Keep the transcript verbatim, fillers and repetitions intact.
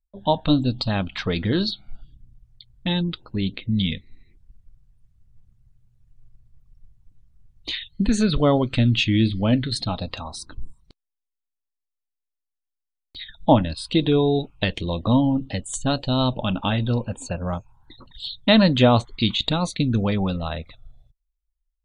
Open the tab Triggers and click New. This is where we can choose when to start a task. On a schedule, at logon, at setup, on idle, et cetera, and adjust each task in the way we like.